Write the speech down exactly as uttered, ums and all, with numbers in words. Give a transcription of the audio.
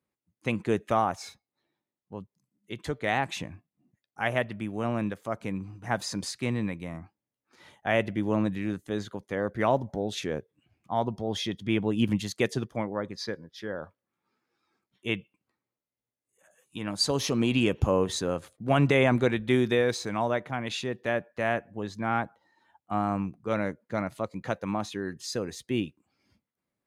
think good thoughts. Well, it took action. I had to be willing to fucking have some skin in the game. I had to be willing to do the physical therapy, all the bullshit, all the bullshit to be able to even just get to the point where I could sit in a chair. It, you know, social media posts of one day I'm going to do this and all that kind of shit. That, that was not um, gonna, gonna fucking cut the mustard, so to speak.